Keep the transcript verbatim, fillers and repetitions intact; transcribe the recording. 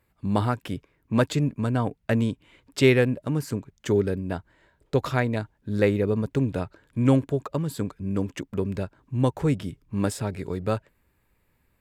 ꯃꯍꯥꯛꯀꯤ ꯃꯆꯤꯟ ꯃꯅꯥꯎ ꯑꯅꯤ ꯆꯦꯔꯟ ꯑꯃꯁꯨꯡ ꯆꯣꯂꯟꯅ ꯇꯣꯈꯥꯏꯅ ꯂꯩꯔꯕ ꯃꯇꯨꯡꯗ ꯅꯣꯡꯄꯣꯛ ꯑꯃꯁꯨꯡ ꯅꯣꯡꯆꯨꯞꯂꯣꯝꯗ ꯃꯈꯣꯏꯒꯤ ꯃꯁꯥꯒꯤ ꯑꯣꯏꯕ